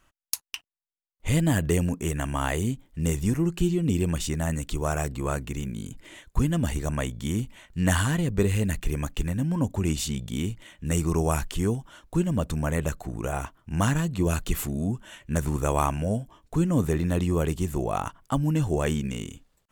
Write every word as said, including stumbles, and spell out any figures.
Hena ndemu ĩna maĩ na ĩthiũrũrũkĩirio nĩ irĩma ciĩna nyeki wa rangi wa ngirini. Kwĩna mahiga maingĩ na harĩa mbere hena kĩrĩma kĩnene mũno kũrĩ ici ingĩ, na igũrũ wakĩo kwĩna matu marenda kura ma rangi wa kĩbuu, na thutha wamo kwĩna ũtheri na riũa rĩgĩthũa amu nĩ hwaĩ-inĩ.